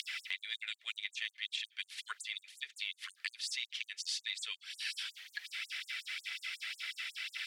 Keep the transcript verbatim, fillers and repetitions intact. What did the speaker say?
They ended up winning a championship in fourteen and fifteen for F C Kansas City. So